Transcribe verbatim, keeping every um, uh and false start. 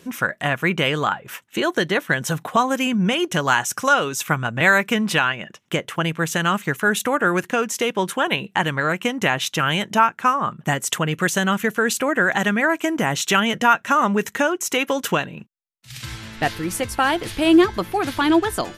for everyday life. Feel the difference of quality made-to-last clothes from American Giant. Get twenty percent off your first order with code staple twenty at american giant dot com. That's twenty percent off your first order at american giant dot com with code staple twenty. Bet three sixty-five is paying out before the final whistle.